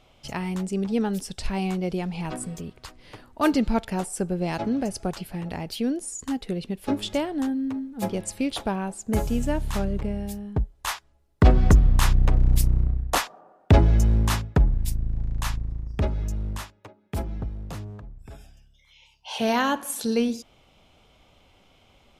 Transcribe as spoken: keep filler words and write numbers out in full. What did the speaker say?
ein, sie mit jemandem zu teilen, der dir am Herzen liegt. Und den Podcast zu bewerten bei Spotify und iTunes, natürlich mit fünf Sternen. Und jetzt viel Spaß mit dieser Folge. Herzlich